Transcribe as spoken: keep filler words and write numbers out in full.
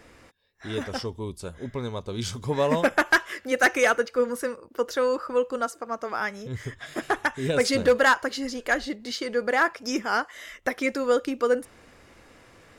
Je to šokujúce. Úplne ma to vyšokovalo. Mě taky, já teď musím potřebuji chvilku na zpamatování. takže dobrá, takže říkáš, že když je dobrá kniha, tak je tu velký potenciál.